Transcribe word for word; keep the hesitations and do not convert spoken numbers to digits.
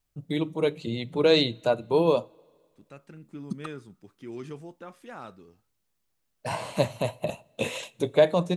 Tranquilo por aqui. E por aí, tá de boa? Tu tá tranquilo mesmo? Porque hoje eu vou ter afiado. Tu quer continuar?